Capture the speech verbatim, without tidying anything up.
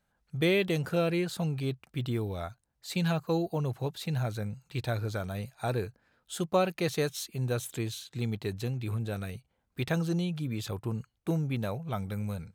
बे देंखोआरि संगीत वीडियोआ सिन्हाखौ अनुभव सिन्हाजों दिथाहोजानाय आरो सुपर कैसेटस इंडस्ट्रीज लिमिटेडजों दिहुनजानाय बिथांजोनि गिबि सावथुन तुम बिनाव लांदोंमोन।